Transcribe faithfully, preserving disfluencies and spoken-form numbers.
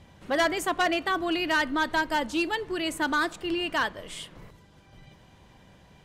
बता दें, सपा नेता बोले राजमाता का जीवन पूरे समाज के लिए एक आदर्श।